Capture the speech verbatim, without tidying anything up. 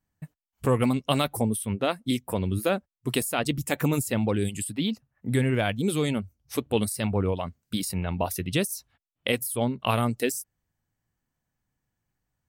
Programın ana konusunda, ilk konumuzda bu kez sadece bir takımın sembol oyuncusu değil, gönül verdiğimiz oyunun, futbolun sembolü olan bir isimden bahsedeceğiz. Edson Arantes.